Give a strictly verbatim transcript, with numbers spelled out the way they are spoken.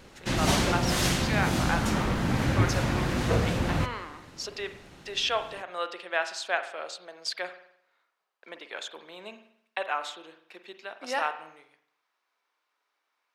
Så det, det er sjovt det her med, at det kan være så svært for os mennesker, men det giver også god mening at afslutte kapitler og starte ja. nogle nye.